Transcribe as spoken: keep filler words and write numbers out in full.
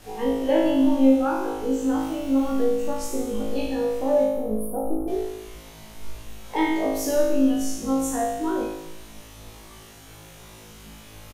and letting go your garment is nothing more than trusting your inner authority of property and observing God's high mind.